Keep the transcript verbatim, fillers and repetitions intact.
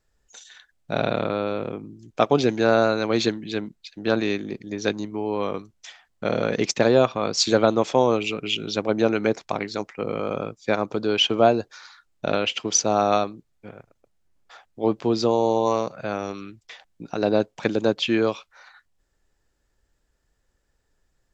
Euh, Par contre, j'aime bien, ouais, j'aime, j'aime, j'aime bien les, les, les animaux euh, euh, extérieurs. Euh, Si j'avais un enfant, je- je- j'aimerais bien le mettre, par exemple, euh, faire un peu de cheval. Euh, je trouve ça euh, reposant, euh, à la nat- près de la nature.